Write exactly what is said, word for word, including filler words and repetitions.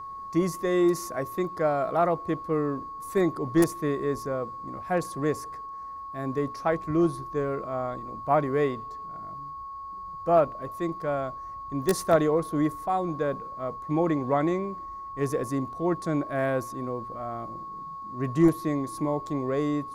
These days, I think uh, a lot of people think obesity is a you know, health risk, and they try to lose their uh, you know, body weight. Um, but I think uh, in this study also we found that uh, promoting running is as important as you know, uh, reducing smoking rates